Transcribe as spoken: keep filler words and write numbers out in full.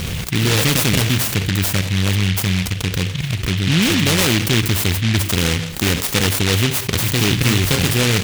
Или тридцать сто пятьдесят, мы возьмем цену какой-то определенный. Ну, давай и то, и то сейчас быстро. Я постараюсь уложиться. Просто